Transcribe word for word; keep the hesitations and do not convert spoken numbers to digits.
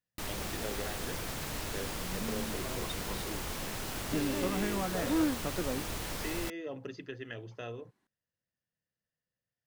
en ciudad grande, de pronto la próxima sur. その辺はね、例えば、sí, a un principio sí me ha gustado.